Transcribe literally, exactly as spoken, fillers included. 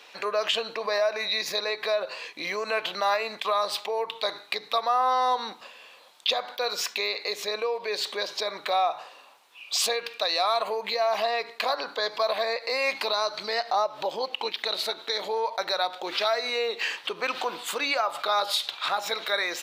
Introduction to biology से लेकर unit nine transport तक के तमाम चैप्टर्स के इस सिलेबस क्वेश्चन का सेट तैयार हो गया है। कल पेपर है, एक रात में आप बहुत कुछ कर सकते हो। अगर आपको चाहिए तो बिल्कुल फ्री ऑफ कॉस्ट हासिल करें।